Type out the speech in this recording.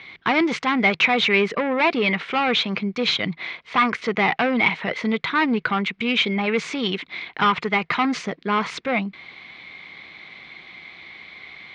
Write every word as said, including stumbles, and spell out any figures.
I understand their treasury is already in a flourishing condition, thanks to their own efforts and a timely contribution they received after their concert last spring.